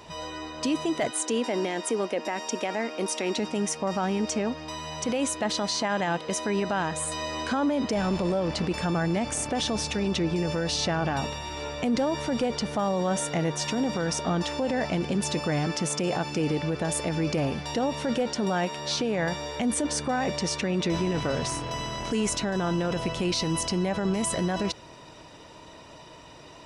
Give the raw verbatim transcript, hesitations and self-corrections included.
Do you think that Steve and Nancy will get back together in Stranger Things four Volume two? Today's special shout-out is for your boss. Comment down below to become our next special Stranger Universe shout-out. And don't forget to follow us at Extraniverse on Twitter and Instagram to stay updated with us every day. Don't forget to like, share, and subscribe to Stranger Universe. Please turn on notifications to never miss another